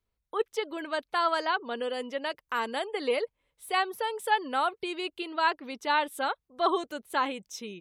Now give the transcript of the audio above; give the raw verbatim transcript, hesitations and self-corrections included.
उच्च गुणवत्तावला मनोरंजनक आनन्द लेल सैमसंग सँ नव टीवी किनबाक विचारसँ बहुत उत्साहित छी।